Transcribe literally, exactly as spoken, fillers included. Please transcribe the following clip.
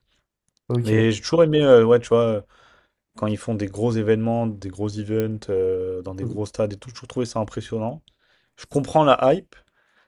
Ok. Et j'ai toujours aimé, euh, ouais, tu vois, quand ils font des gros événements, des gros events euh, dans des Mm. gros stades et tout, j'ai toujours trouvé ça impressionnant. Je comprends la hype,